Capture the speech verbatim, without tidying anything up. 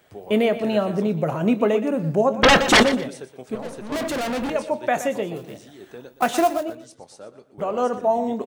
इन्हें अपनी आमदनी बढ़ानी पड़ेगी और एक बहुत बड़ा चैलेंज है चलाने के लिए आपको पैसे चाहिए होते हैं। Ashraf Ghani dollar, pound